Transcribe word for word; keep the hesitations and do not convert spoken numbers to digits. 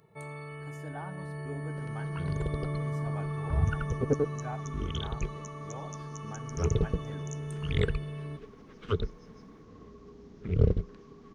Castellanos bürgerte Manuel El Salvador ein und gab ihm den Namen George Manuel Mantello.